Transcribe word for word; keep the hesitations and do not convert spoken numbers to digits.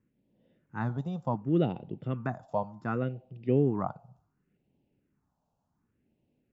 I am waiting for Bula to come back from Jalan Joran